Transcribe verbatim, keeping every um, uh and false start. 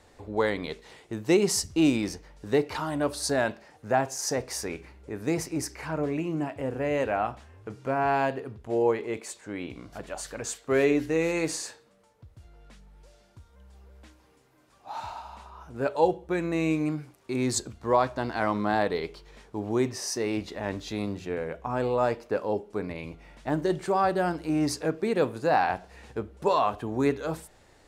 wearing it. This is the kind of scent that's sexy. This is Carolina Herrera Bad Boy Extreme. I just gotta spray this. The opening is bright and aromatic with sage and ginger. I like the opening. And the dry down is a bit of that, but with a